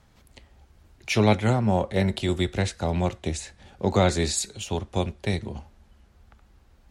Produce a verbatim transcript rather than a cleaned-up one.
Ĉu la dramo, en kiu vi preskaŭ mortis, okazis sur pontego?